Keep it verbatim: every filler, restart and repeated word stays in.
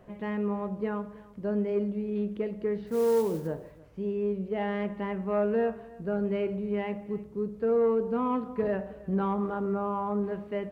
Un mendiant, donnez-lui quelque chose. S'il vient un voleur, donnez-lui un coup de couteau dans le cœur. Non, maman, ne faites